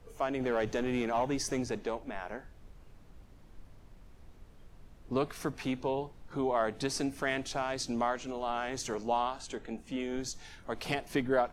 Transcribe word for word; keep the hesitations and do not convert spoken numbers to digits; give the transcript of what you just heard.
finding their identity in all these things that don't matter. Look for people who are disenfranchised and marginalized or lost or confused or can't figure out